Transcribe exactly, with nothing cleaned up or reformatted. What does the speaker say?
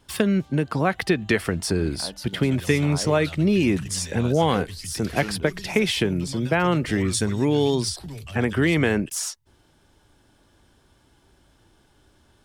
often neglected differences between things like needs and wants and expectations and boundaries and rules and agreements.